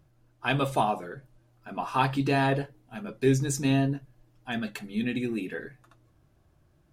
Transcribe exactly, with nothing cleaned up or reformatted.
I'm a father. I'm a hockey dad. I'm a businessman. I'm a community leader.